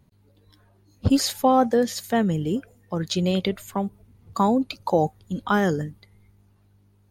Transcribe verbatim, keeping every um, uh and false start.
His father's family originated from County Cork in Ireland.